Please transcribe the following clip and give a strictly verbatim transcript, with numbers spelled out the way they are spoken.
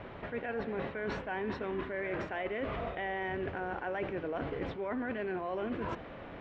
That is my first time, so I'm very excited, and uh, I like it a lot. It's warmer than in Holland. It's